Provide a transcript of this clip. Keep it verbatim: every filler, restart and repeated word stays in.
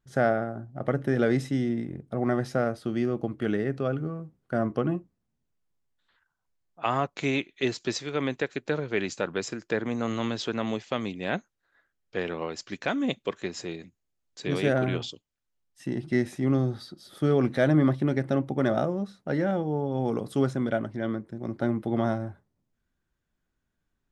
O sea, aparte de la bici, ¿alguna vez has subido con piolet o algo? ¿Campones? Ah, que específicamente a qué te referís. Tal vez el término no me suena muy familiar, pero explícame porque se, se O oye sea, curioso. si es que si uno s- sube volcanes, me imagino que están un poco nevados allá o lo subes en verano generalmente, cuando están un poco más...